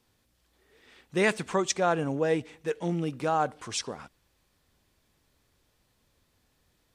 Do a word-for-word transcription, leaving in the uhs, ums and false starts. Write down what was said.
They have to approach God in a way that only God prescribes.